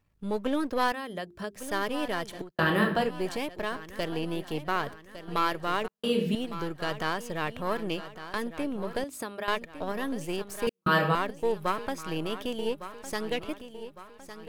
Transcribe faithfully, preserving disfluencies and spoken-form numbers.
मुगलों द्वारा लगभग सारे राजपूताना पर विजय प्राप्त कर लेने के बाद मारवाड़ के वीर दुर्गादास राठौर ने अंतिम मुगल सम्राट औरंगज़ेब से मारवाड़ को वापस लेने के लिए संगठित